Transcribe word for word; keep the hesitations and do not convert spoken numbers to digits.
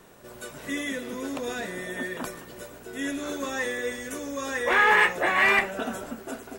Iluaê, Iluaê, Iluaê.